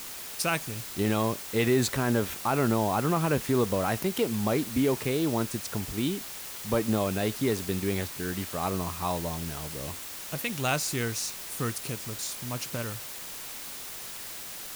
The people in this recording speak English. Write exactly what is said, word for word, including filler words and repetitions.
Exactly. You know, it is kind of, I don't know. I don't know how to feel about it. I think it might be okay once it's complete. But no, Nike has been doing us dirty for I don't know how long now, bro. I think last year's first kit looks much better.